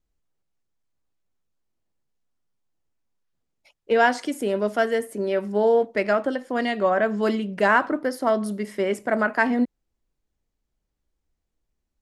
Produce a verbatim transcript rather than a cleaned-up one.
Eu acho que sim, eu vou fazer assim, eu vou pegar o telefone agora, vou ligar pro pessoal dos buffets para marcar reunião.